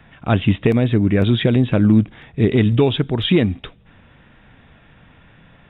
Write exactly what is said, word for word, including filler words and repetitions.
al sistema de seguridad social en salud eh, el doce por ciento.